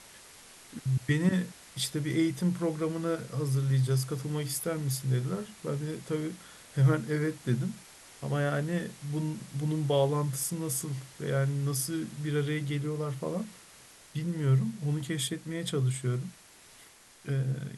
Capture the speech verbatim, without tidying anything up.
Beni işte bir eğitim programını hazırlayacağız, katılmak ister misin dediler. Ben de tabii hemen evet dedim. Ama yani bunun, bunun bağlantısı nasıl ve yani nasıl bir araya geliyorlar falan bilmiyorum. Onu keşfetmeye çalışıyorum. Ee,